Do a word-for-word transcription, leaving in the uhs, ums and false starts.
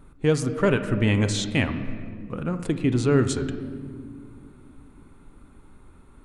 He has the credit for being a scamp, but I don't think he deserves it.